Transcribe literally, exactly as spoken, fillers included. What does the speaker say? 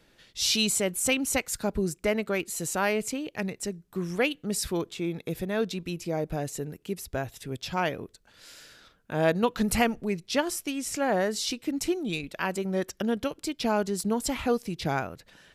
She said same-sex couples denigrate society and it's a great misfortune if an L G B T I person gives birth to a child. Uh, not content with just these slurs, she continued, adding that an adopted child is not a healthy child.